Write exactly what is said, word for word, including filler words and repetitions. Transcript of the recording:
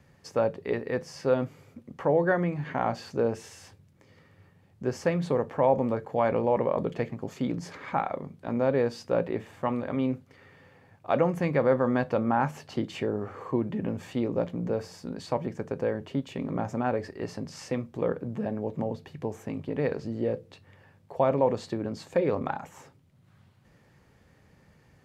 is that it, it's uh, programming has this the same sort of problem that quite a lot of other technical fields have, and that is that if from the, I mean, I don't think I've ever met a math teacher who didn't feel that this the subject that, that they're teaching, mathematics, isn't simpler than what most people think it is, yet quite a lot of students fail math.